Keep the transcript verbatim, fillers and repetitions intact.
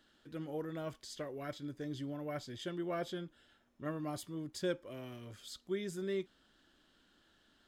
Get them old enough to start watching the things you want to watch they shouldn't be watching. Remember my smooth tip of squeeze the knee.